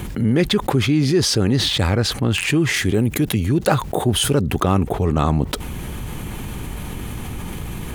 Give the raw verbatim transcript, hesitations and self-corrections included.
مےٚ چھِ خوشی زِ سٲنِس شہرس منٛز چھُ شُرٮ۪ن کیُتھ یوٗتاہ خوٗبصوٗرت دُکان کھولنہٕ آمُت۔